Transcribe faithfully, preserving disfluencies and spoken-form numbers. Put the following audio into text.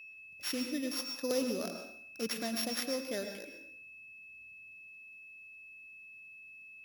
She introduced Torehua, a transsexual character.